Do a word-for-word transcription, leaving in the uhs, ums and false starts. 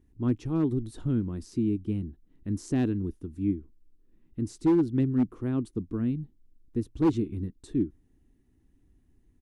My childhood's home I see again, and sadden with the view. And still as memory crowds the brain, there's pleasure in it too.